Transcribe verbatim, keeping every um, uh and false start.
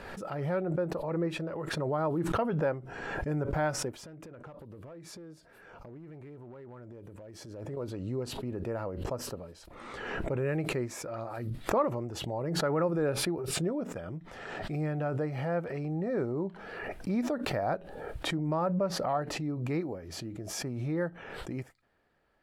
I haven't been to Automation Networks in a while. We've covered them in the past. They've sent in a couple devices. Uh, we even gave away one of their devices. I think it was a U S B to Data Highway Plus device. But in any case, uh, I thought of them this morning, so I went over there to see what's new with them. And uh, they have a new EtherCAT to Modbus R T U gateway. So you can see here the